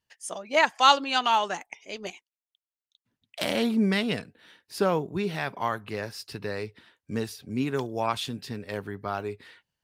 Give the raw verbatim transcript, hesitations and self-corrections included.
So yeah, follow me on all that. Amen. Amen. So we have our guest today, Miss Meta Washington, everybody.